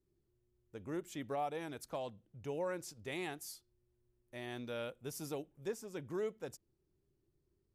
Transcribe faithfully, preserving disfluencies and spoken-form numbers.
The group she brought in, it's called Dorrance Dance, and uh, this is a this is a group that's